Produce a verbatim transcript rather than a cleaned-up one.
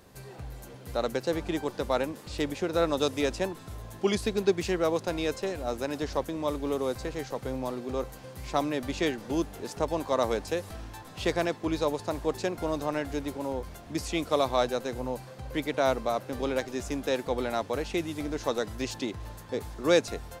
তারা বেচা বিক্রি করতে পারেন সেই বিষয়টি তারা নজর দিয়েছেন। পুলিশও কিন্তু বিশেষ ব্যবস্থা নিয়েছে। রাজধানীর যে শপিং মলগুলো রয়েছে সেই শপিং মলগুলোর সামনে বিশেষ বুথ স্থাপন করা হয়েছে, সেখানে পুলিশ অবস্থান করছেন। কোনো ধরনের যদি কোনো বিশৃঙ্খলা হয়, যাতে কোনো ক্রিকেটার বা আপনি বলে রাখি যে ছিনতাইয়ের কবলে না পড়ে, সেই দিকে কিন্তু সজাগ দৃষ্টি রয়েছে।